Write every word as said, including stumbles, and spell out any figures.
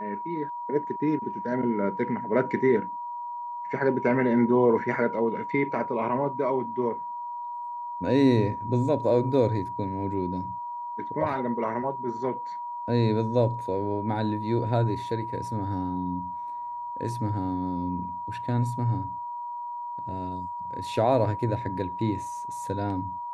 آه، في حاجات كتير بتتعمل تكنو، حفلات كتير. في حاجات بتتعمل اندور، وفي حاجات او في بتاعة الاهرامات ده او الدور. اي بالضبط، او الدور هي تكون موجودة. بتكون على جنب الاهرامات بالظبط. اي بالضبط، ومع الفيو هذه الشركة اسمها اسمها وش كان اسمها؟ آه شعارها كذا حق البيس، السلام.